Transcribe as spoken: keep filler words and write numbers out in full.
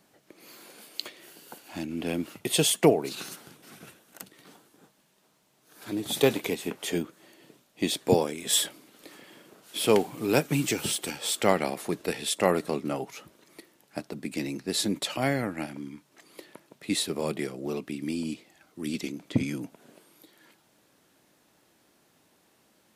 And um, it's a story, and it's dedicated to his boys. So let me just uh, start off with the historical note at the beginning. This entire um, piece of audio will be me reading to you.